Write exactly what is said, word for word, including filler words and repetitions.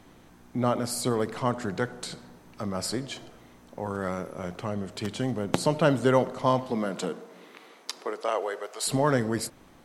not necessarily contradict a message or a, a time of teaching, but sometimes they don't complement it, put it that way. But this morning we